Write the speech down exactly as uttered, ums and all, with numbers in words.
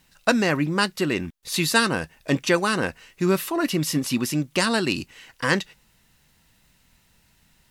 are Mary Magdalene, Susanna, and Joanna, who have followed him since he was in Galilee, and